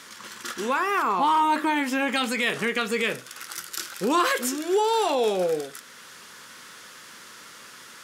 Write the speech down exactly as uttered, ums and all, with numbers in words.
Wow. Oh my God, here it comes again. Here it comes again. What? Whoa.